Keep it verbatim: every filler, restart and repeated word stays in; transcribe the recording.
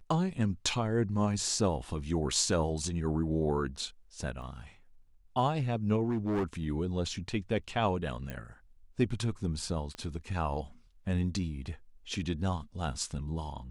"I am tired myself of your cells and your rewards," said I. "I have no reward for you unless you take that cow down there." They betook themselves to the cow, and indeed she did not last them long.